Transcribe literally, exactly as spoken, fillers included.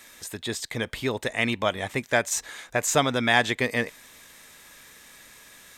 that just can appeal to anybody. I think that's that's some of the magic in,